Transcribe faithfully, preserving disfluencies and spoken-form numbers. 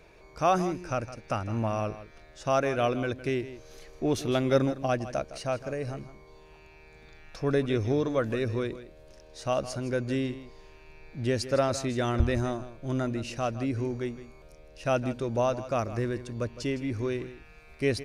ਖਾਹੇ ਖਰਚ ਧਨ ਮਾਲ, ਸਾਰੇ ਰਲ ਮਿਲ ਕੇ ਉਸ ਲੰਗਰ ਨੂੰ ਅੱਜ ਤੱਕ ਛਕ ਰਹੇ ਹਨ। ਥੋੜ੍ਹੇ ਜਿਹੇ ਹੋਰ ਵੱਡੇ ਹੋਏ ਸਾਧ ਸੰਗਤ ਜੀ, ਜਿਸ ਤਰ੍ਹਾਂ ਅਸੀਂ ਜਾਣਦੇ ਹਾਂ ਉਹਨਾਂ ਦੀ ਸ਼ਾਦੀ ਹੋ ਗਈ। ਸ਼ਾਦੀ ਤੋਂ ਬਾਅਦ ਘਰ ਦੇ ਵਿੱਚ ਬੱਚੇ ਵੀ ਹੋਏ। ਕਿਸ